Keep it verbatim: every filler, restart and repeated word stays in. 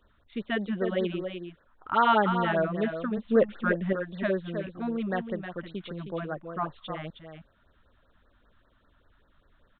She said to the ladies, "Ah, no, Mister Whitford has chosen the only method for teaching a boy like Crossjay."